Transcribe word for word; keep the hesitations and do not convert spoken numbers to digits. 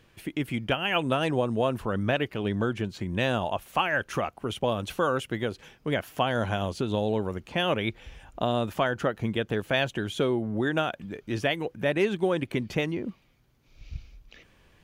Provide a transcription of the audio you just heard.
If, if you dial nine one one for a medical emergency now, a fire truck responds first because we got firehouses all over the county. Uh, the fire truck can get there faster. So we're not. Is that that is going to continue?